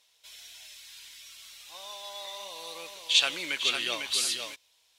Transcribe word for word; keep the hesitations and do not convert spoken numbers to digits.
شمیم گلیاس